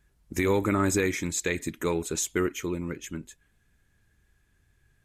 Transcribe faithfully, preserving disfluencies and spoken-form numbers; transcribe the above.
The organization's stated goals are spiritual enrichment.